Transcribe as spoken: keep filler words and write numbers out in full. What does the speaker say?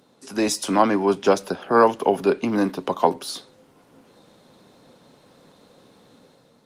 Yesterday's tsunami was just a herald of the imminent apocalypse.